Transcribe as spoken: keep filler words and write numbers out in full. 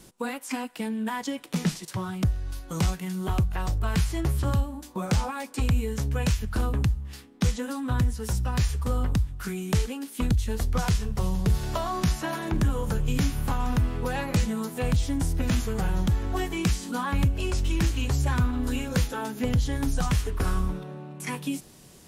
where tech and magic intertwine. Log in, log out, bites and flow, where our ideas break the code. Digital minds with sparks to glow, creating futures bright and bold. Old-time Nova E-Farm, where innovation spins around. With each line, each cue, each sound, we lift our visions off the ground. Techies